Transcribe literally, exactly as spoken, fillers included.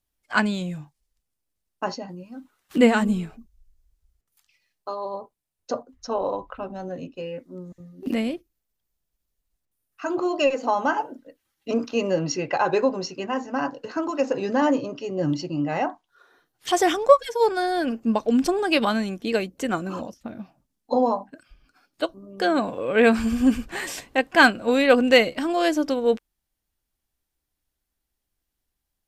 아니에요. 맛이 아니에요? 네, 음, 아니에요. 어, 저, 저, 그러면은 이게, 음, 네. 한국에서만 인기 있는 음식일까? 아, 외국 음식이긴 하지만 한국에서 유난히 인기 있는 음식인가요? 사실 한국에서는 막 엄청나게 많은 인기가 있진 않은 것 같아요. 어머, 조금 음, 어려운. 약간 오히려 근데 한국에서도 뭐